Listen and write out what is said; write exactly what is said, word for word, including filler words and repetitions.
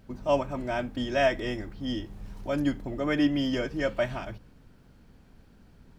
เพิ่งเข้ามาทำงานปีแรกเองอะพี่วันหยุดผมก็ไม่ได้มีเยอะที่จะไปหา